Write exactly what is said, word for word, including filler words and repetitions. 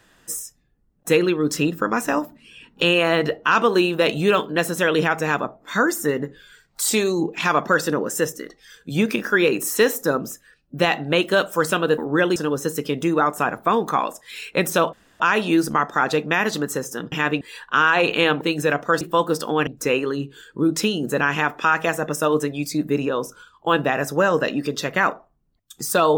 daily routine for myself. And I believe that you don't necessarily have to have a person to have a personal assistant. You can create systems that make up for some of the really personal assistant can do outside of phone calls. And so I use my project management system. Having, I am things that are personally focused on daily routines. And I have podcast episodes and YouTube videos on that as well that you can check out. So